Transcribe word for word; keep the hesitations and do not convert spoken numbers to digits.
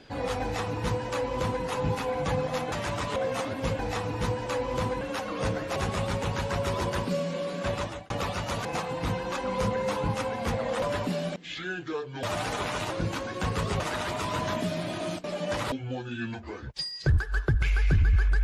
She ain't got no money in the bank.